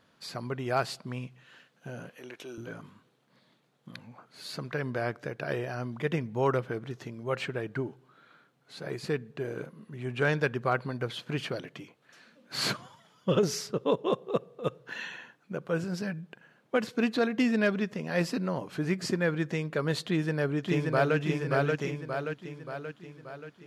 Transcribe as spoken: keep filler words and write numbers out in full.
Somebody asked me uh, a little um, sometime back that I am getting bored of everything. What should I do? So I said, uh, you join the department of spirituality. So, so the person said, but spirituality is in everything. I said, no, physics in everything, chemistry is in everything, biology is in everything, biology, biology, biology, biology.